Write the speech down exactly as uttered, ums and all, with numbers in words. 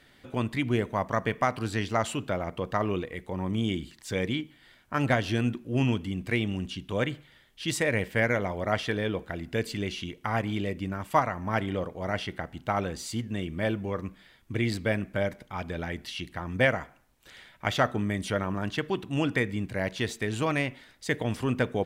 Contribuie cu aproape patruzeci la sută la totalul economiei țării, angajând unul din trei muncitori și se referă la orașele, localitățile și ariile din afara marilor orașe capitală Sydney, Melbourne, Brisbane, Perth, Adelaide și Canberra. Așa cum menționam la început, multe dintre aceste zone se confruntă cu o